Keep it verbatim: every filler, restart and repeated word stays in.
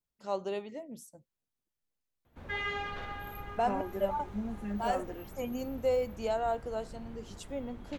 Kaldırabilir misin? Ben mesela Kaldıramam ama sen ben kaldırırsın. senin de diğer arkadaşlarının da hiçbirinin